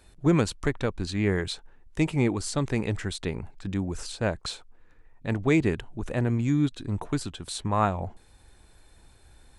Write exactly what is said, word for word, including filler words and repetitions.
Wemyss pricked up his ears, thinking it was something interesting to do with sex, and waited with an amused, inquisitive smile.